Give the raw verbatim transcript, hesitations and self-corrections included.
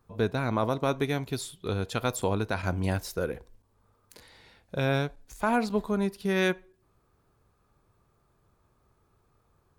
بدم، اول باید بگم که چقدر سوالت اهمیت داره. فرض بکنید که